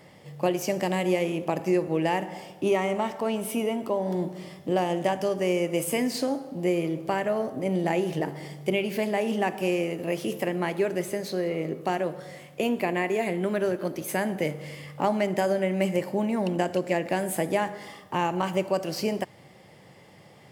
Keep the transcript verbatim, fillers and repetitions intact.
Coalición Canaria y Partido Popular, y además coinciden con la, el dato de descenso del paro en la isla. Tenerife es la isla que registra el mayor descenso del paro en Canarias. El número de cotizantes ha aumentado en el mes de junio, un dato que alcanza ya a más de cuatrocientas.